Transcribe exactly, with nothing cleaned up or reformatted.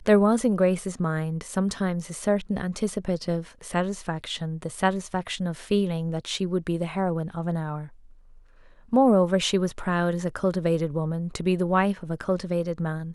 There was in Grace's mind sometimes a certain anticipative satisfaction, the satisfaction of feeling that she would be the heroine of an hour. Moreover, she was proud as a cultivated woman to be the wife of a cultivated man,